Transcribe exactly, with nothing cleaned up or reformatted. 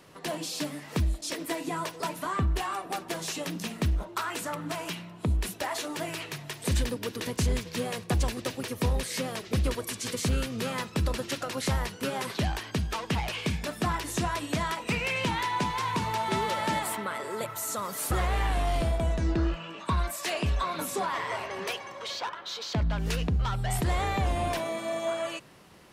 兑现，现在要来发表我的宣言。Eyes on me, especially。最纯的我都太直言，打招呼都会有风险。我有我自己的信念，不懂的就赶快闪电。OK， The vibe is right, yeah, yeah. It's my lips on flame, on stage, on the swag。你不小心吓到你，my bad。